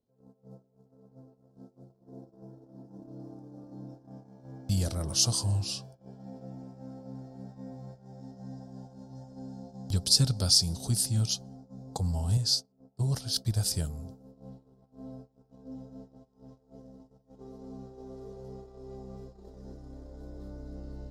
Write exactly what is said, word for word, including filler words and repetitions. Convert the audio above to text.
Cierra los ojos y observa sin juicios cómo es tu respiración.